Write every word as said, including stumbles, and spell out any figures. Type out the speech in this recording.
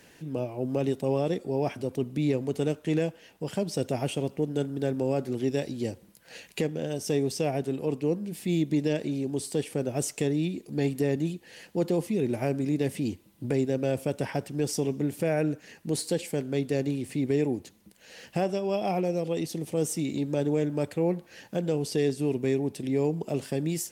مع عمال طوارئ ووحدة طبية متنقلة وخمسة عشر طنا من المواد الغذائية. كما سيساعد الأردن في بناء مستشفى عسكري ميداني وتوفير العاملين فيه، بينما فتحت مصر بالفعل مستشفى ميداني في بيروت. هذا وأعلن الرئيس الفرنسي إيمانويل ماكرون أنه سيزور بيروت اليوم الخميس